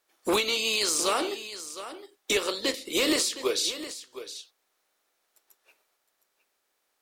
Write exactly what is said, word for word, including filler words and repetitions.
win iyi-yeẓẓan iɣellet yal aseggas.